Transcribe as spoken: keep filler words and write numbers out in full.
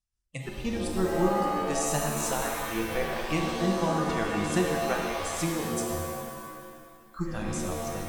In the Petersburg world, this sad side of the affair again involuntarily centered around a single incident. Kutai-san's death.